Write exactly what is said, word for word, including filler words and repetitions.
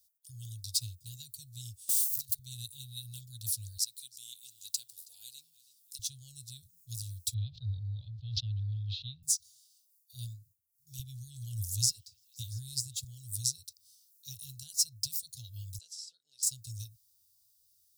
are willing to take. Now, that could be that could be in a, in a number of different areas. It could be in the type of riding that you want to do, whether you're two-up or, or both on your own machines. Um, maybe where you want to visit, the areas that you want to visit. And, and that's a difficult one, but that's certainly something that